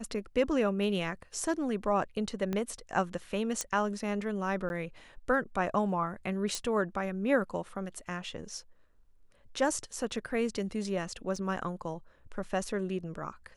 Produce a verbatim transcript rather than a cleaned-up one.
bibliomaniac suddenly brought into the midst of the famous Alexandrian library, burnt by Omar and restored by a miracle from its ashes. Just such a crazed enthusiast was my uncle, Professor Liedenbrock.